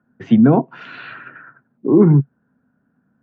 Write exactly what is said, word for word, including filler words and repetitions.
Si no, uh,